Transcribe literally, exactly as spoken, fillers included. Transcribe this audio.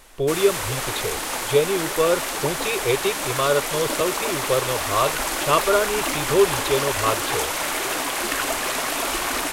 Podium ભીંત છે, જેની ઉપર ઊંચી એટિક ઇમારતનો સૌથી ઉપરનો ભાગ છાપરાની સીધો નીચેનો ભાગ છે.